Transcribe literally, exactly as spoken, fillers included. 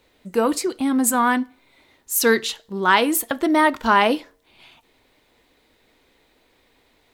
Go to Amazon, search Lies of the Magpie,